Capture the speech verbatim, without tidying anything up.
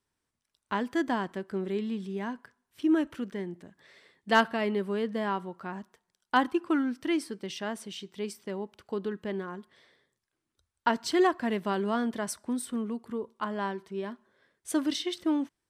Altădată, când vrei liliac, fii mai prudentă. Dacă ai nevoie de avocat, articolul trei sute șase și trei sute opt Codul Penal, acela care va lua într-ascuns un lucru al altuia, săvârșește un